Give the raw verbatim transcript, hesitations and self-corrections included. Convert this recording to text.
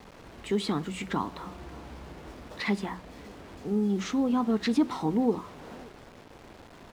就想着去找他。柴姐，你说我要不要直接跑路了？